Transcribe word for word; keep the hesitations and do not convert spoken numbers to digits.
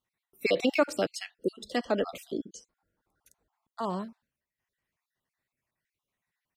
För jag tänker också att porträtt hade varit fint. Ja.